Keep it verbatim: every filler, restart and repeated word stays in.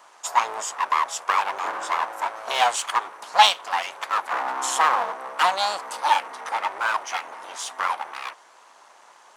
things about Spider-Man's outfit. He is completely covered, so any kid could imagine he's Spider-Man.